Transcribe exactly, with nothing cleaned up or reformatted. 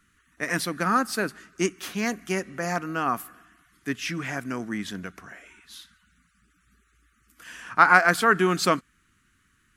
And so God says it can't get bad enough that you have no reason to praise. I, I started doing something